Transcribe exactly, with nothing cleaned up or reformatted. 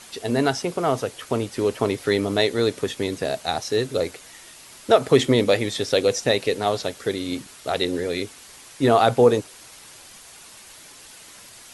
And then I think when I was like twenty-two or twenty-three, my mate really pushed me into acid. Like, not pushed me in, but he was just like, let's take it. And I was like pretty, I didn't really, you know, I bought in